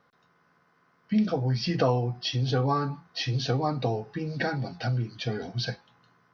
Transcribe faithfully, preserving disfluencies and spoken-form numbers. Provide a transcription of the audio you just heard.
邊個會知道淺水灣淺水灣道邊間雲吞麵最好食